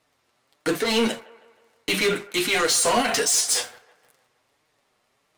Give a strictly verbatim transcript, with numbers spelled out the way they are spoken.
But then, if you're, if you're a scientist,